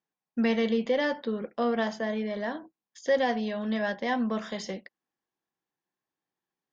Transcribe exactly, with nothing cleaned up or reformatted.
Bere literatur obraz ari dela, zera dio une batean Borgesek.